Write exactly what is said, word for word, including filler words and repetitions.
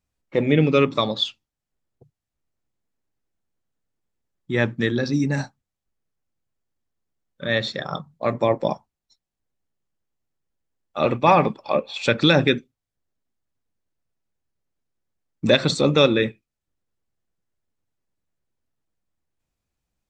كان مين المدرب بتاع مصر؟ يا ابن اللذينه. ماشي يا عم، أربعة أربعة. أربعة أربعة شكلها كده. ده آخر سؤال ده ولا إيه؟